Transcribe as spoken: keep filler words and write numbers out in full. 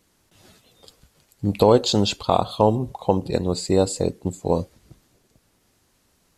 Im deutschen Sprachraum kommt er nur sehr selten vor.